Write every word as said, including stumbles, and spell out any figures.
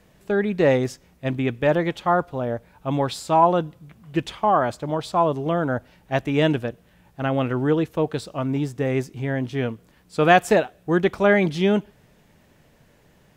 thirty days and be a better guitar player, a more solid guitarist, a more solid learner at the end of it. And I wanted to really focus on these days here in June. So that's it. We're declaring June